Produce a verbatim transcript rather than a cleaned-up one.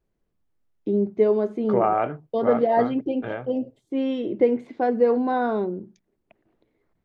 Então, assim, Claro, toda claro, viagem claro. tem que, É. tem que se, tem que se fazer uma,